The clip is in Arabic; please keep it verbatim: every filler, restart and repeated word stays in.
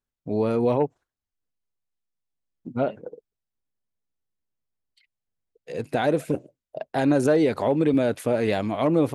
و- واهو. لا، انت عارف، انا زيك عمري ما اتف... يعني عمري ما